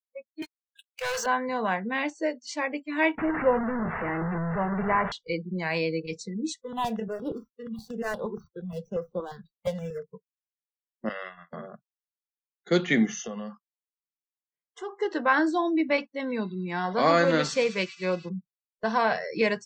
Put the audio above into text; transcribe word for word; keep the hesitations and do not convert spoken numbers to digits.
Peki gözlemliyorlar. Meğerse dışarıdaki herkes zombi, yani zombiler e, dünyayı ele geçirmiş. Bunlar da böyle üstün bir şeyler oluşturmaya çalışıyorlar. Deney yapıp. Ha. Kötüymüş sonu. Çok kötü. Ben zombi beklemiyordum ya. Daha Aynen. böyle şey bekliyordum. Daha yaratıcı